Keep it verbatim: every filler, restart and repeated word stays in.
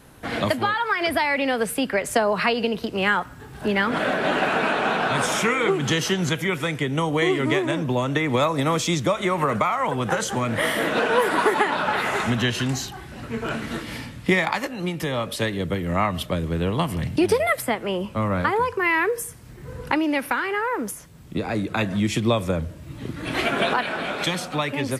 The bottom line is I already know the secret, so how are you going to keep me out, you know? That's true, magicians. If you're thinking, no way you're getting in, Blondie, well, you know, she's got you over a barrel with this one. Magicians. Yeah, I didn't mean to upset you about your arms, by the way. They're lovely. You didn't upset me. All right. I like my arms. I mean, they're fine arms. Yeah, I, I, you should love them. But, Just like as if